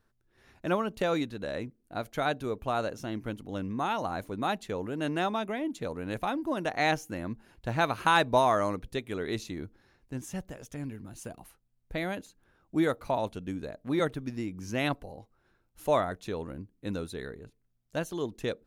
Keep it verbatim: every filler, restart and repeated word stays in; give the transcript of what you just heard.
And I want to tell you today, I've tried to apply that same principle in my life with my children and now my grandchildren. If I'm going to ask them to have a high bar on a particular issue, then set that standard myself. Parents, we are called to do that. We are to be the example for our children in those areas. That's a little tip